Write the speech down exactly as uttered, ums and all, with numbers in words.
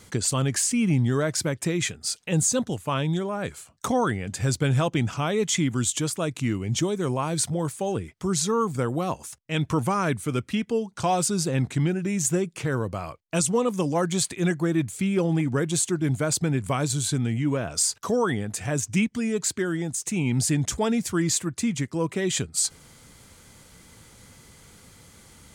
Focus on exceeding your expectations and simplifying your life. Corient has been helping high achievers just like you enjoy their lives more fully, preserve their wealth, and provide for the people, causes, and communities they care about. As one of the largest integrated fee-only registered investment advisors in the U S, Corient has deeply experienced teams in twenty-three strategic locations.